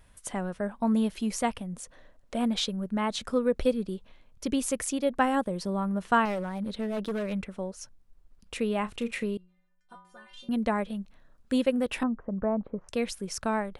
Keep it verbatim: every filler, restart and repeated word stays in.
however, only a few seconds, vanishing with magical rapidity, to be succeeded by others along the fire line at irregular intervals. Tree after tree, up flashing and darting, leaving the trunks and branches scarcely scarred.